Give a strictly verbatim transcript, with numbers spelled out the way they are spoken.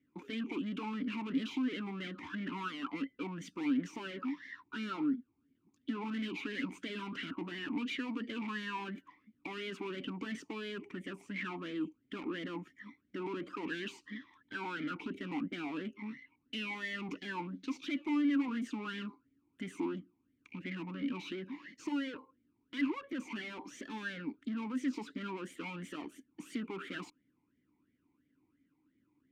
think that you don't have an issue, and then they'll turn on on, on the spring. So, um, you want to make sure and stay on top of that. Make sure that they have areas where they can breastfeed, because that's how they get rid of the little critters, um, or put them on belly. And um, just check on them every once in a while to see if they have an issue. So, I hope this helps. Um, you know, this is just one of those things that's super fast.